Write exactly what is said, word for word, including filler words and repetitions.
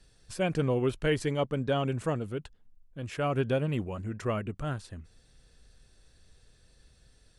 Sentinel was pacing up and down in front of it and shouted at anyone who tried to pass him.